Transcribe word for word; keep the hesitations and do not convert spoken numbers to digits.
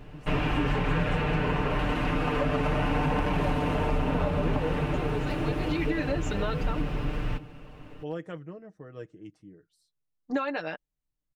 When did you do this and not tell me? Well, like, I've known her for like eight years. No, I know that.